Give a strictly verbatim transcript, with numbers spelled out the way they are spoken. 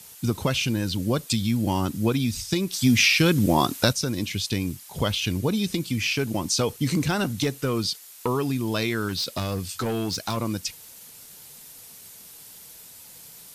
the question is, what do you want? What do you think you should want? That's an interesting question. What do you think you should want? So you can kind of get those early layers of goals out on the table